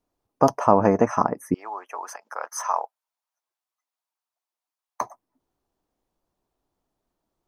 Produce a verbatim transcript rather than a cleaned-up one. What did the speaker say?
不透氣的鞋子會造成腳臭